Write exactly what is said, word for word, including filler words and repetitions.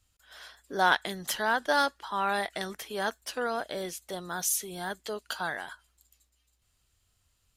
La entrada para el teatro es demasiado cara.